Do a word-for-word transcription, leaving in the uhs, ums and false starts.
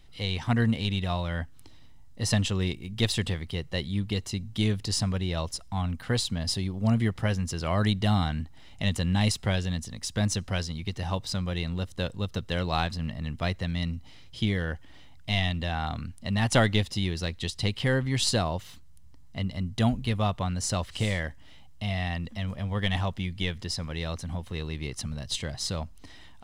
a one hundred eighty dollars essentially gift certificate that you get to give to somebody else on Christmas. So you, one of your presents is already done, and it's a nice present, it's an expensive present. You get to help somebody and lift the, lift up their lives and, and invite them in here. And um, and that's our gift to you, is like, just take care of yourself and, and don't give up on the self-care. And, and, and we're going to help you give to somebody else and hopefully alleviate some of that stress. So